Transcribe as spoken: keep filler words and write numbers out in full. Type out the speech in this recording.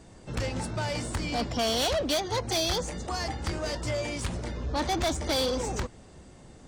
Spicy. Okay, get the taste. What do I taste? What is the taste?